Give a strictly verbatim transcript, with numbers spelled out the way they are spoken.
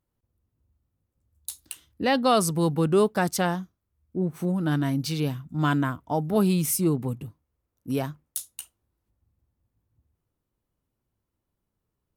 Lagos bụ obodo kacha ukwuu na Naịjirịa mana ọ bụghị isi obodo ya.